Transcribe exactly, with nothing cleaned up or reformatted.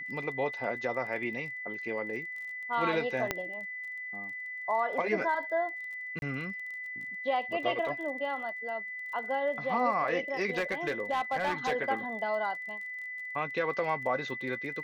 मतलब बहुत है, ज्यादा हैवी नहीं, हल्के वाले ही वो ले हाँ, ये लेते हैं। कर लेंगे। हाँ। और और ये इसके मैं- साथ हम्म। जैकेट बताओ एक बताओ। रख लूं क्या, मतलब अगर जैकेट हाँ, तो एक एक एक रख लेते जैकेट ले हैं, लो क्या पता यार, एक जैकेट हल्का ले लो। ठंडा हो रात में। हाँ, क्या बता, वहाँ बारिश होती रहती है तो